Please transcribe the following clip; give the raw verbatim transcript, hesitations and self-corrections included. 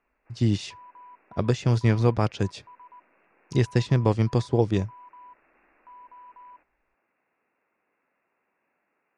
dziś, aby się z nią zobaczyć. Jesteśmy bowiem posłowie.